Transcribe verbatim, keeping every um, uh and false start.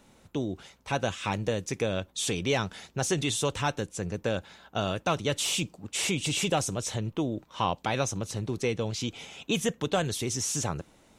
度，它的含的这个水量，那甚至是说它的整个的呃，到底要去去去去到什么程度，好白到什么程度，这些东西一直不断的随时市场的